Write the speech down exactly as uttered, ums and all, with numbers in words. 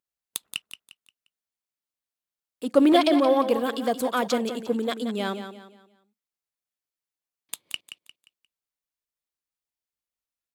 ikũmi na ĩmwe wongerera ithatũ anja nĩ ikũmi na inya.